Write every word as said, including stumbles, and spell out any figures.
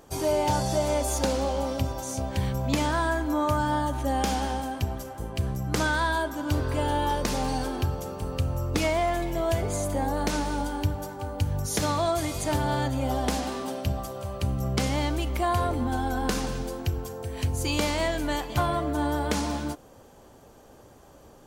Ve a besos mi almohada, madrugada, y él no está, solitaria en mi cama. Si él me ama.